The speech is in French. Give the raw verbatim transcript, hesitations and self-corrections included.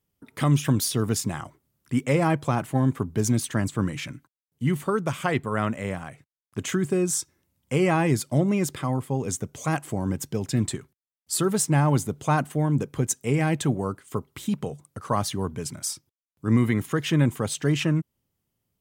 comes from ServiceNow, the A I platform for business transformation. You've heard the hype around A I. The truth is, A I is only as powerful as the platform it's built into. ServiceNow is the platform that puts A I to work for people across your business, removing friction and frustration,